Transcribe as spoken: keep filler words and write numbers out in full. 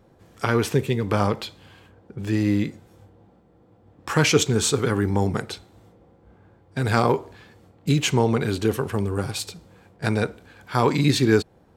I was thinking about the preciousness of every moment and how each moment is different from the rest, and that how easy it is